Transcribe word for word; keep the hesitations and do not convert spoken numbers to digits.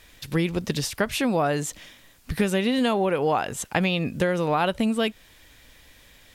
read what the description was because I didn't know what it was. I mean, there's a lot of things like